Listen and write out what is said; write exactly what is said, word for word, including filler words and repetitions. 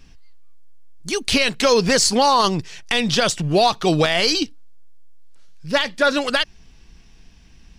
You can't go this long and just walk away. That doesn't, that